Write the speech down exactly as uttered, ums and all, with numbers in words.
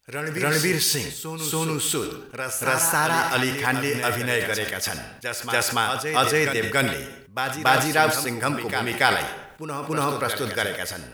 रणवीर सिंह, सोनू सुद र सारा अली खानले अभिनय गरेका छन्, जसमा अजय देवगनले बाजीराव सिंघमको भूमिकालाई पुनः प्रस्तुत गरेका छन्।